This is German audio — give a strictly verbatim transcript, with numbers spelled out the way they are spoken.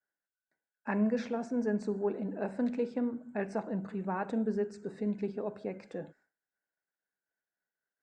Angeschlossen sind sowohl in öffentlichem als auch in privatem Besitz befindliche Objekte.